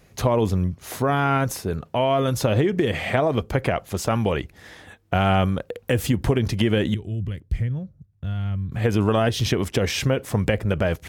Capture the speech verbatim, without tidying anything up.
titles in France and Ireland. So he would be a hell of a pickup for somebody. Um, if you're putting together your All Black panel, um, has a relationship with Joe Schmidt from back in the day of